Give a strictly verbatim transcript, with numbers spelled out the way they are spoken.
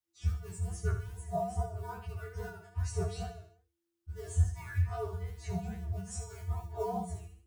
Children's masterpiece also a molecular drug of perception. This is very relevant in children with cerebral palsy.